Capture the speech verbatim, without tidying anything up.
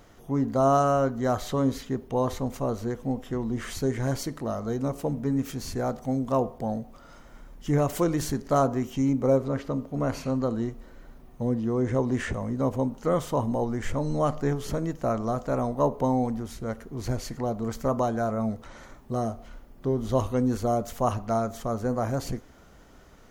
cuidar de ações que possam fazer com que o lixo seja reciclado. Aí nós fomos beneficiados com um galpão que já foi licitado e que em breve nós estamos começando ali, onde hoje é o lixão. E nós vamos transformar o lixão num aterro sanitário. Lá terá um galpão onde os, os recicladores trabalharão lá, todos organizados, fardados, fazendo a reciclagem.